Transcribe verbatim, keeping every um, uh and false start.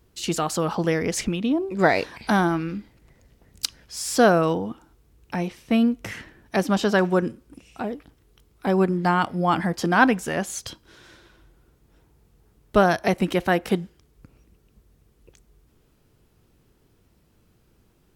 she's also a hilarious comedian. Right. Um, so I think as much as I wouldn't, I, I would not want her to not exist. But I think if I could